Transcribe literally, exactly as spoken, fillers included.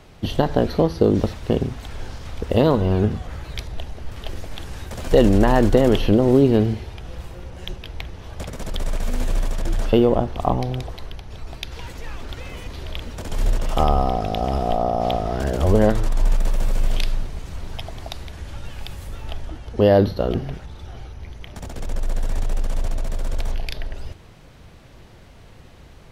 It's not that explosive, that's fucking alien. Did mad damage for no reason. Hey yo, F O. Uh, over here. Yeah, it's done.